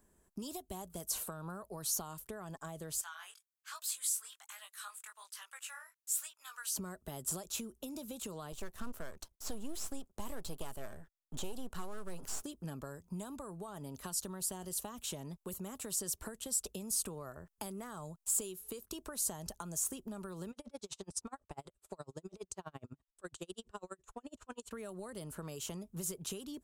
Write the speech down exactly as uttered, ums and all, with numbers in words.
Need a bed that's firmer or softer on either side? Helps you sleep at a comfortable temperature? Sleep Number Smart Beds let you individualize your comfort, so you sleep better together. J D Power ranks Sleep Number number one in customer satisfaction with mattresses purchased in-store. And now, save fifty percent on the Sleep Number Limited Edition Smart Bed for a limited time. For J D Power twenty twenty-three award information, visit j d